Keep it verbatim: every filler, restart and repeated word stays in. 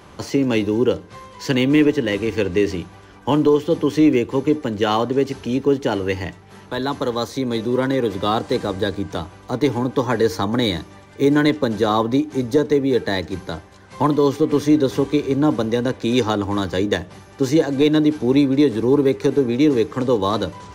ਅਸੀਂ ਮਜ਼ਦੂਰ ਸਿਨੇਮੇ ਵਿੱਚ ਲੈ ਕੇ ਫਿਰਦੇ ਸੀ। ਹੁਣ ਦੋਸਤੋ ਤੁਸੀਂ ਵੇਖੋ ਕਿ ਪੰਜਾਬ ਦੇ ਵਿੱਚ ਕੀ ਕੁਝ ਚੱਲ ਰਿਹਾ ਹੈ। ਪਹਿਲਾਂ ਪ੍ਰਵਾਸੀ ਮਜ਼ਦੂਰਾਂ ਨੇ ਰੁਜ਼ਗਾਰ ਤੇ ਕਬਜ਼ਾ ਕੀਤਾ ਅਤੇ ਹੁਣ ਤੁਹਾਡੇ ਸਾਹਮਣੇ ਹੈ ਇਹਨਾਂ ਨੇ ਪੰਜਾਬ ਦੀ ਇੱਜ਼ਤ ਤੇ ਵੀ ਅਟੈਕ ਕੀਤਾ। ਹੁਣ ਦੋਸਤੋ ਤੁਸੀਂ ਦੱਸੋ ਕਿ ਇਹਨਾਂ ਬੰਦਿਆਂ ਦਾ ਕੀ ਹੱਲ ਹੋਣਾ ਚਾਹੀਦਾ ਹੈ। ਤੁਸੀਂ ਅੱਗੇ ਇਹਨਾਂ ਦੀ ਪੂਰੀ ਵੀਡੀਓ ਜ਼ਰੂਰ ਵੇਖਿਓ। तो वीडियो वेखण तो बाद